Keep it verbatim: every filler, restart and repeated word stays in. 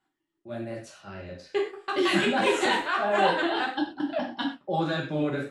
When they're tired. Or they're bored of